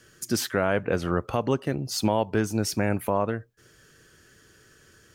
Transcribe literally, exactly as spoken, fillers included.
Described as a Republican small businessman father.